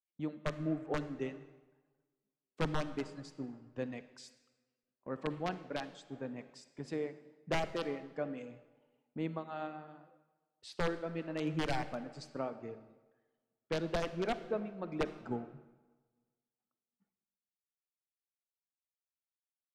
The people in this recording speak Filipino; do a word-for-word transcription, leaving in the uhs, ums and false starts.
yung pag-move on din from one business to the next. Or from one branch to the next. Kasi dati rin kami, may mga store kami na nahihirapan at struggle. Pero dahil hirap kaming mag-let go,